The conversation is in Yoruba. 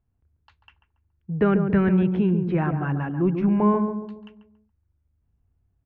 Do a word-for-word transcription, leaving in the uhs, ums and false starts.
Dandan ni kí n jẹ àmàlà lójúmọ́.